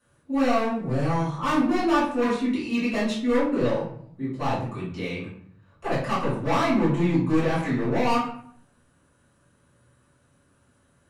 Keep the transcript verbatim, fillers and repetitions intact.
"Well, well, I will not force you to eat against your will," replied the good dame, "but a cup of wine will do you good after your walk."